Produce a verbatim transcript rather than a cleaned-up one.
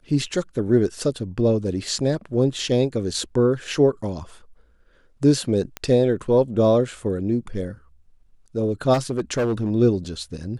He struck the rivet such a blow that he snapped one shank of his spur short off. This meant ten or twelve dollars for a new pair, though the cost of it troubled him little just then.